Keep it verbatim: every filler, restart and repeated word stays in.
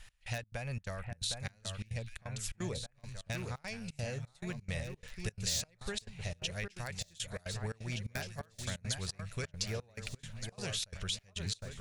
had been in darkness as we had come through it, and I had to admit that the cypress hedge I tried to describe where we'd met our friends was a good deal like the other cypress hedges